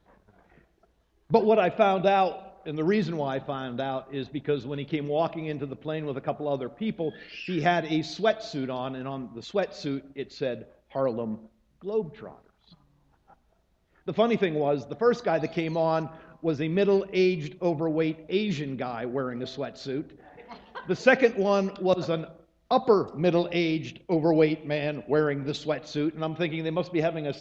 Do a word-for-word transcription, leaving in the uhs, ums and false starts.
But what I found out, and the reason why I found out, is because when he came walking into the plane with a couple other people, he had a sweatsuit on, and on the sweatsuit it said Harlem Globetrotters. The funny thing was, the first guy that came on was a middle-aged, overweight Asian guy wearing a sweatsuit. The second one was an upper middle-aged, overweight man wearing the sweatsuit, and I'm thinking they must be having a